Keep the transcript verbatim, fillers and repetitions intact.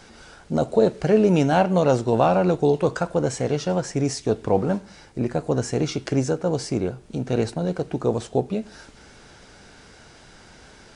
na koje preliminarno razgovarale okolo тоа како да се решава сирискиот проблем или како да се реши кризата во Сирија. Интересно е дека тука во Скопје